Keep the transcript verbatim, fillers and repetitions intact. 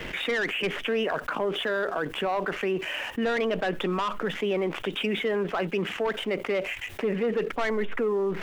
shared history or culture or geography, learning about democracy and institutions. I've been fortunate to, to visit primary schools